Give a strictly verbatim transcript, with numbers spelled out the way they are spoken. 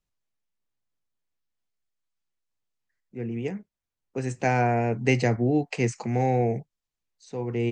de Olivia. Pues está Deja Vu, que es como sobre